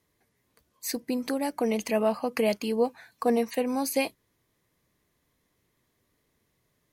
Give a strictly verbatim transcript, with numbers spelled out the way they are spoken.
Su pintura con el trabajo creativo con enfermos de